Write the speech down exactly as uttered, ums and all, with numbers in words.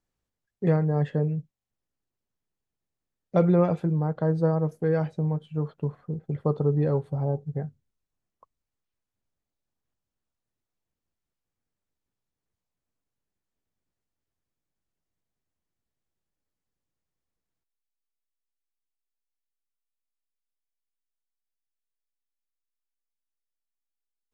يعني عشان قبل ما اقفل معاك، عايز اعرف ايه احسن ماتش شفته في في الفترة دي او في حياتك يعني.